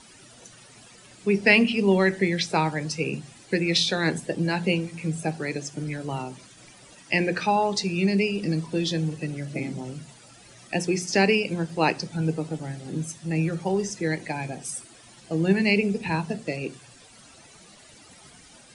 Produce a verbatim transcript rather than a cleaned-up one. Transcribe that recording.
We thank you, Lord, for your sovereignty, for the assurance that nothing can separate us from your love, and the call to unity and inclusion within your family. As we study and reflect upon the book of Romans, may your Holy Spirit guide us, illuminating the path of faith